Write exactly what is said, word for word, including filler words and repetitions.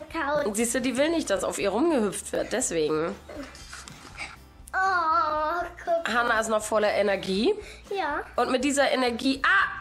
Couch. Siehst du, die will nicht, dass auf ihr rumgehüpft wird, deswegen. Oh, guck. Hannah ist noch voller Energie. Ja. Und mit dieser Energie... Ah!